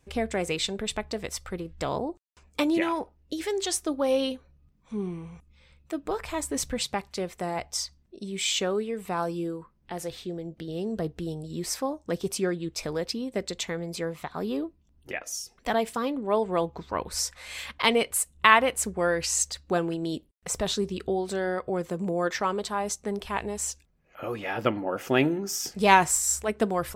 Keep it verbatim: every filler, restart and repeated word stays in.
characterization perspective, it's pretty dull. And, you yeah. know, even just the way, hmm, the book has this perspective that you show your value as a human being by being useful. Like, it's your utility that determines your value. Yes. That I find real, real gross. And it's at its worst when we meet, especially the older or the more traumatized than Katniss. Oh, yeah, the Morphlings? Yes, like the Morphlings.